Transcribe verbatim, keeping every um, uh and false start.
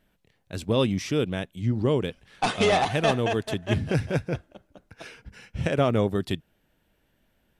As well you should, Matt. You wrote it. Uh, yeah. Head on over to head on over to